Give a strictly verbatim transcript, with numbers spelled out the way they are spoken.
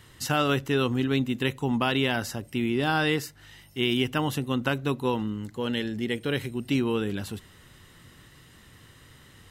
Este dos mil veintitrés con varias actividades eh, y estamos en contacto con, con el director ejecutivo de la asociación.